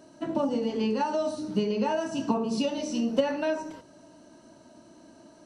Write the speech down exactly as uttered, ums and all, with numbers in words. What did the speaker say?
de delegados, delegadas y comisiones internas